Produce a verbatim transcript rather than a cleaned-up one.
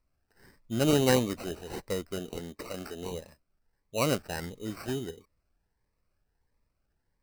Many languages are spoken in Tanzania. One of them is Zulu.